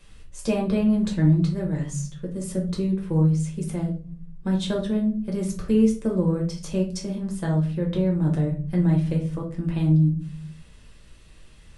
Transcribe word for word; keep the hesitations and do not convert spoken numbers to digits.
Standing and turning to the rest with a subdued voice, he said, "My children, it has pleased the Lord to take to himself your dear mother and my faithful companion.